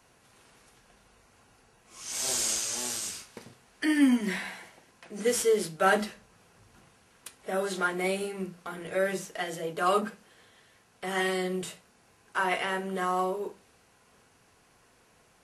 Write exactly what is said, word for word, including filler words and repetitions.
This is Bud. That was my name on Earth as a dog, and I am now